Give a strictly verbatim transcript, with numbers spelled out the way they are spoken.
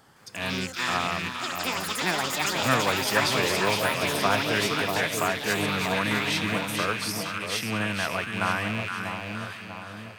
And um, I remember like it's yesterday. I rolled at like five thirty, get there at five thirty in the morning. She went first. She went in at like nine.